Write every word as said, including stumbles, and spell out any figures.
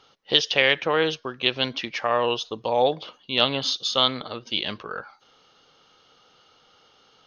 His territories were given to Charles the Bald, youngest son of the emperor.